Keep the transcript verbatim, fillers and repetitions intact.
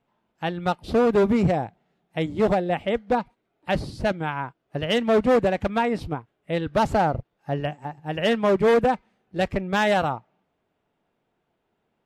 المقصود بها أيها الأحبة السمع. العين موجودة لكن ما يسمع. البصر، العين موجودة لكن ما يرى.